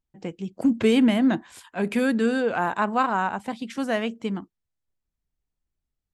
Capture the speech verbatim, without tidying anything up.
peut-être les couper même, euh, que de à- avoir à, à faire quelque chose avec tes mains.